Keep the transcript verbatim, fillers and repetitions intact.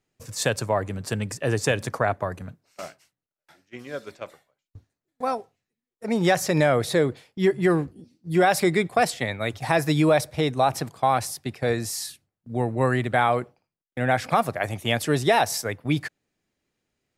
sets of arguments. And as I said, it's a crap argument. All right. Eugene, you have the tougher question. Well, I mean, yes and no. So you're, you're, you ask a good question. Like, has the U S paid lots of costs because we're worried about international conflict? I think the answer is yes. Like, we could